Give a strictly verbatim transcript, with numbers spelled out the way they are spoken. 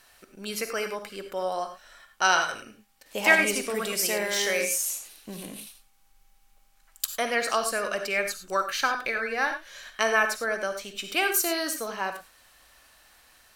music label people, um, they had various music people producers. In the industry. Mm-hmm. And there's also a dance workshop area, and that's where they'll teach you dances. They'll have